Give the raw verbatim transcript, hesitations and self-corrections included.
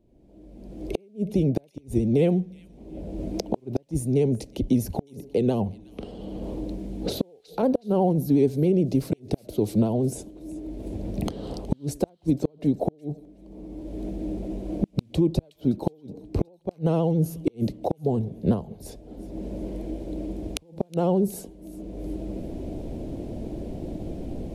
Anything that is a name or that is named is called a noun. So under nouns, we have many different types of nouns. We'll start with what we call the two types we call proper nouns and common nouns. Proper nouns